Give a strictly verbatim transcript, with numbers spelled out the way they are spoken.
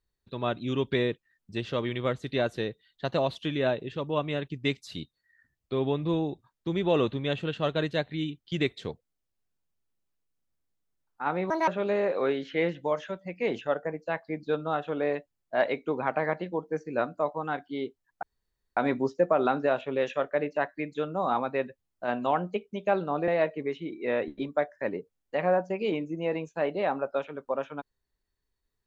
তোমার ইউরোপের যেসব ইউনিভার্সিটি আছে, সাথে অস্ট্রেলিয়া, এসবও আমি আর কি দেখছি। তো বন্ধু, তুমি বলো, তুমি আসলে সরকারি চাকরি কি দেখছো? আমি বন্ধু আসলে ওই শেষ বর্ষ থেকেই সরকারি চাকরির জন্য আসলে আহ, একটু ঘাটাঘাটি করতেছিলাম, তখন আর কি আমি বুঝতে পারলাম যে আসলে সরকারি চাকরির জন্য আমাদের নন টেকনিক্যাল নলেজ আর কি বেশি ইম্প্যাক্ট ফেলে। দেখা যাচ্ছে কি ইঞ্জিনিয়ারিং সাইডে আমরা তো আসলে পড়াশোনা